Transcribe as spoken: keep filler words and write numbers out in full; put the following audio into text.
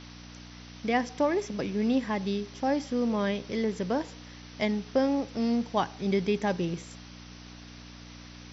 There are stories about Yuni Hadi, Choy Su Moi Elizabeth, and Png Eng Huat in the database.